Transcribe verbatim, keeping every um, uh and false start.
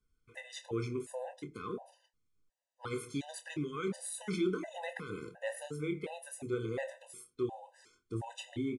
hoje no funk e tal, mas que nos primórdios surgiu daí, né, cara? Dessas vertentes, assim, do elétrico, do, do Voltmix,